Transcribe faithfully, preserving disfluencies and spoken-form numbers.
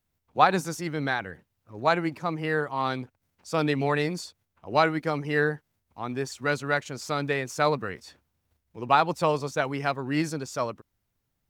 Why does this even matter? Why do we come here on Sunday mornings? Why do we come here on this Resurrection Sunday and celebrate? Well, the Bible tells us that we have a reason to celebrate.